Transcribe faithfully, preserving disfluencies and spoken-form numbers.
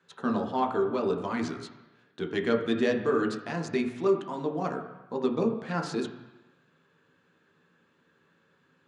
Colonel Hawker well advises to pick up the dead birds as they float on the water while the boat passes